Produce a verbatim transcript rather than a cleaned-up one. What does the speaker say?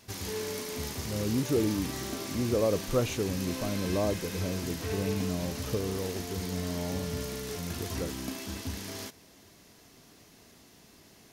You know, usually use a lot of pressure when you find a log that has the grain all curled, you know, and, and just like